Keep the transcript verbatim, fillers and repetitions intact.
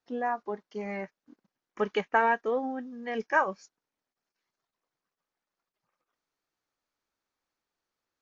Claro, porque, porque estaba todo en el caos.